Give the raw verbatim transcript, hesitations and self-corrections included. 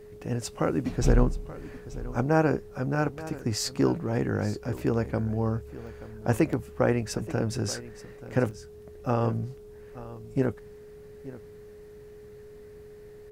And it's partly because I don't, I'm not a, I'm not a particularly skilled writer. I, I feel like I'm more, I think of writing sometimes as kind of, um, you know,